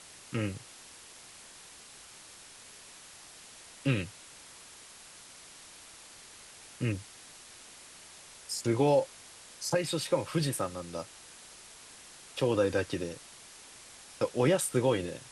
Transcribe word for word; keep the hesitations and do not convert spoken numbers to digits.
うん。うん。うん。すご。最初しかも富士山なんだ。兄弟だけで。親すごいね。